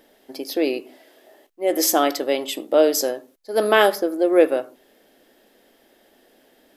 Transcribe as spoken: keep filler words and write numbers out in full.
twenty-three, near the site of ancient Boza, to the mouth of the river.